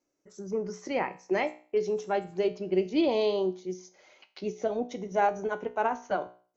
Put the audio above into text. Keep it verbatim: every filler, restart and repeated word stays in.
industriais, né? A gente vai dizer de ingredientes que são utilizados na preparação.